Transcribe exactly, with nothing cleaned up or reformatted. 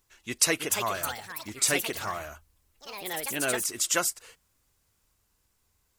You take, you it, take higher. it higher. You, you take, take it higher. higher. You know, it's, you know, it's, it's just...